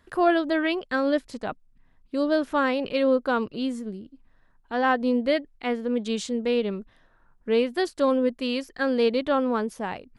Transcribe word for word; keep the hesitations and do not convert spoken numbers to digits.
cord of the ring and lift it up. You will find it will come easily. Aladdin did as the magician bade him, raised the stone with ease and laid it on one side.